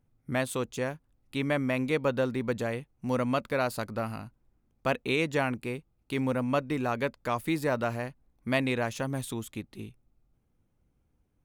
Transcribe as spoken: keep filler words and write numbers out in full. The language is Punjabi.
ਮੈਂ ਸੋਚਿਆ ਕਿ ਮੈਂ ਮਹਿੰਗੇ ਬਦਲ ਦੀ ਬਜਾਏ ਮੁਰੰਮਤ ਕਰਾ ਸਕਦਾ ਹਾਂ, ਪਰ ਇਹ ਜਾਣ ਕੇ ਕਿ ਮੁਰੰਮਤ ਦੀ ਲਾਗਤ ਕਾਫ਼ੀ ਜ਼ਿਆਦਾ ਹੈ, ਮੈਂ ਨਿਰਾਸ਼ਾ ਮਹਿਸੂਸ ਕੀਤੀ।